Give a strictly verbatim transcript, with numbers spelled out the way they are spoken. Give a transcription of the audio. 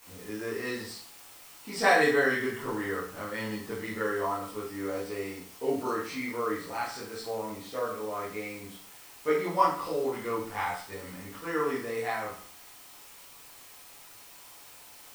is he's had a very good career. I mean, to be very honest with you, as a overachiever, he's lasted this long. He started a lot of games, but you want Cole to go past him, and clearly they have